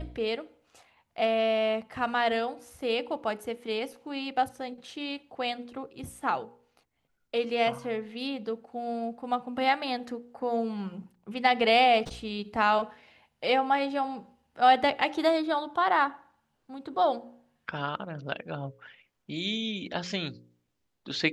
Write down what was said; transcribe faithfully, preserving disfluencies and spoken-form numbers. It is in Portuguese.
tempero, é, camarão seco, pode ser fresco, e bastante coentro e sal. Ele é Ah, servido com, com um acompanhamento, com vinagrete e tal. É uma região, é da- aqui da região do Pará. Muito bom. cara, legal. E assim, eu sei